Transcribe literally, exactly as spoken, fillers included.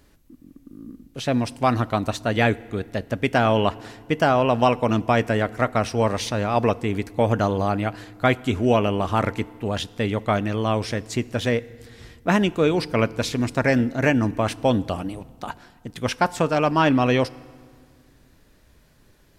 semmoista vanhakantaista jäykkyyttä, että pitää olla, pitää olla valkoinen paita ja kraka suorassa ja ablatiivit kohdallaan ja kaikki huolella harkittua sitten jokainen lause. Että sitten se vähän niin kuin ei uskallettaisi semmoista ren, rennompaa spontaaniutta. Että jos katsoo täällä maailmalla, jos